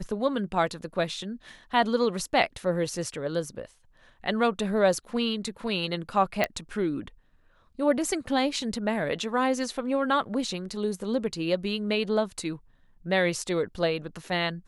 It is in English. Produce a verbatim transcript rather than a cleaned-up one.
the woman part of the question, had little respect for her sister Elizabeth, and wrote to her as queen to queen and coquette to prude. Your disinclination to marriage arises from your not wishing to lose the liberty of being made love to. Mary Stuart played with the fan.